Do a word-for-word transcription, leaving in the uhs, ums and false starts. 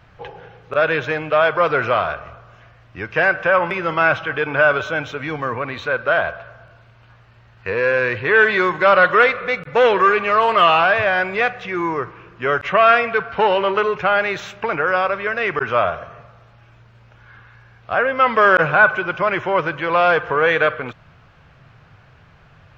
that is in thy brother's eye. You can't tell me the Master didn't have a sense of humor when he said that. Uh, here you've got a great big boulder in your own eye, and yet you're, you're trying to pull a little tiny splinter out of your neighbor's eye. I remember after the twenty-fourth of July parade up in